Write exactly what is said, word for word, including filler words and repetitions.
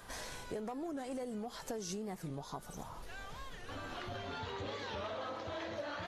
ينضمون إلى المحتجين في المحافظة.